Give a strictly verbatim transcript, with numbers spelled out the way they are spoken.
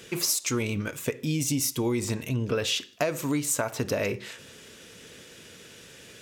live stream for Easy Stories in English every Saturday.